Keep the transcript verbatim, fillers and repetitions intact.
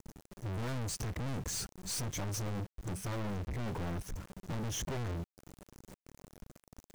Various techniques, such as in the following paragraph, are described.